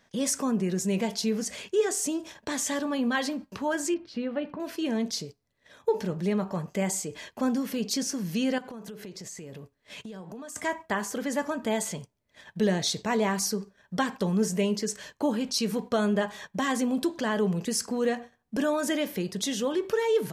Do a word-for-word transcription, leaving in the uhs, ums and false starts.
esconder os negativos e, assim, passar uma imagem positiva e confiante. O problema acontece quando o feitiço vira contra o feiticeiro. E algumas catástrofes acontecem. Blush palhaço, batom nos dentes, corretivo panda, base muito clara ou muito escura, bronzer efeito tijolo e por aí